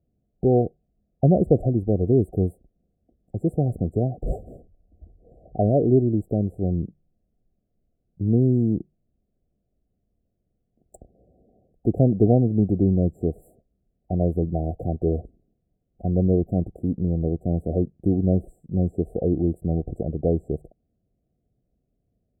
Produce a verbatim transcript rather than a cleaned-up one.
Well, I'm not just going to tell you what it is, because I just lost my job. And that literally stems from me, they, kind of, they wanted me to do night shifts, and I was like, nah, I can't do it. And then they were trying to keep me, and they were trying to say, hey, do night, night shift for eight weeks, and then we'll put you on the day shift.